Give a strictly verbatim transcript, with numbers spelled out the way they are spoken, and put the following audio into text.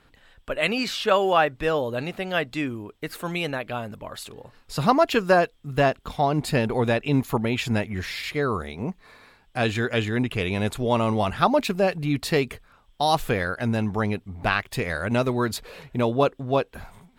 But any show I build, anything I do, it's for me and that guy on the bar stool. So how much of that that content or that information that you're sharing, as you're as you're indicating, and it's one-on-one, how much of that do you take off air and then bring it back to air? In other words, you know, what what